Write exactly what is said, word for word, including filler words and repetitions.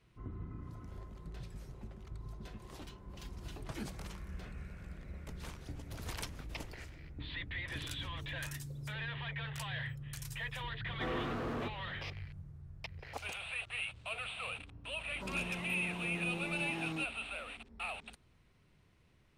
C P, this is Zulu ten. Identified gunfire. Can't tell where it's coming from. Over. This is C P. Understood. Locate threat immediately and eliminate as necessary. Out.